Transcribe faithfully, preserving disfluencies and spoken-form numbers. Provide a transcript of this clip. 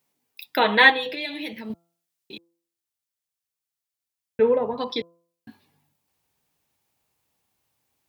ก่อนหน้านี้ก็ยังเห็นทำ รู้หรอกว่าเขาคิด